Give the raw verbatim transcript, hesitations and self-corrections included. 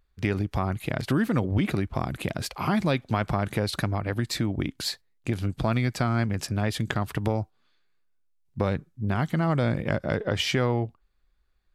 daily podcast or even a weekly podcast. I like my podcast to come out every two weeks. Gives me plenty of time. It's nice and comfortable. But knocking out a, a, a show